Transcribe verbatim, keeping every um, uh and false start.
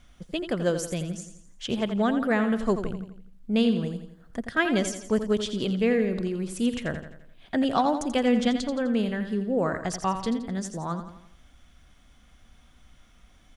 To think of those things, she had one ground of hoping, namely, the kindness with which he invariably received her, and the altogether gentler manner he wore as often and as long